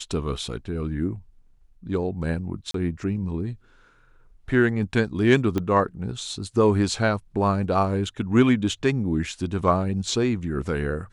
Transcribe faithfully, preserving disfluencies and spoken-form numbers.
of us, I tell you," the old man would say dreamily, peering intently into the darkness, as though his half-blind eyes could really distinguish the divine Saviour there.